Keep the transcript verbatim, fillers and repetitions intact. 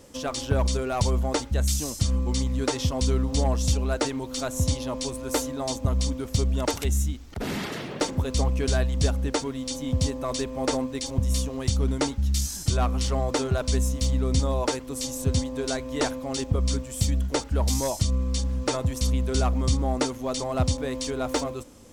Chargeur de la revendication, au milieu des chants de louanges sur la démocratie, j'impose le silence d'un coup de feu bien précis. Prétend que la liberté politique est indépendante des conditions économiques. L'argent de la paix civile au nord est aussi celui de la guerre quand les peuples du sud comptent leurs morts. L'industrie de l'armement ne voit dans la paix que la fin de